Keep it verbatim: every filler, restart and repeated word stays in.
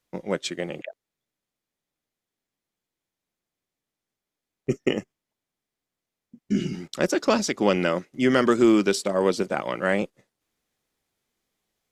what you're gonna get. It's a classic one though. You remember who the star was of that one, right?